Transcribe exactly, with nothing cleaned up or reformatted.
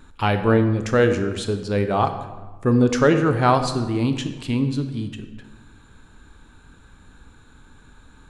I bring the treasure, said Zadok, from the treasure house of the ancient kings of Egypt.